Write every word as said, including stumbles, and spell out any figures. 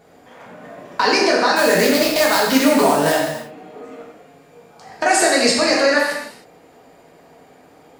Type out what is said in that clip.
All'intervallo il Rimini è avanti di un gol. Resta negli spogliatoi